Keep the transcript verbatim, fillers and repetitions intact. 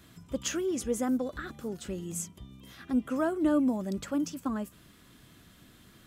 The trees resemble apple trees and grow no more than twenty-five